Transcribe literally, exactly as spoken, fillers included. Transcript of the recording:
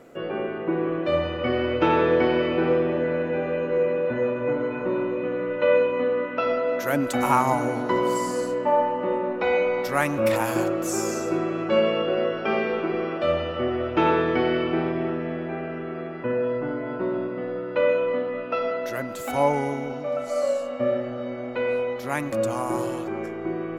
Dreamt owls, drank cats, dreamt foals, drank dark.